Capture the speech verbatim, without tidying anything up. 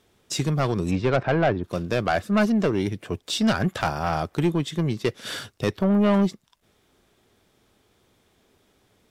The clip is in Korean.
지금하고는 의제가 달라질 건데 말씀하신 대로 이게 좋지는 않다. 그리고 지금 이제 대통령